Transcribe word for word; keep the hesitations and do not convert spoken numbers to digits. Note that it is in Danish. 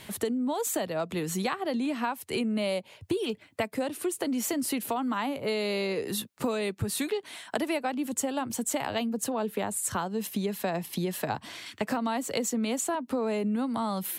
Den modsatte oplevelse. Jeg har da lige haft en øh, bil, der kørte fuldstændig sindssygt foran mig øh, på, øh, på cykel, og det vil jeg godt lige fortælle om, så tag og ring på tooghalvfjerds tredive fireogfyrre fireogfyrre. Der kommer også sms'er på øh, nummeret